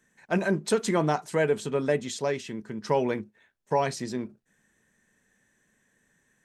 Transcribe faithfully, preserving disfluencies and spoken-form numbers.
And, and touching on that thread of sort of legislation controlling prices and